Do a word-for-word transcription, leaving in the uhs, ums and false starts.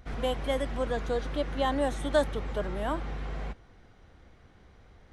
Bekledik burada, çocuk hep yanıyor, su da tutturmuyor.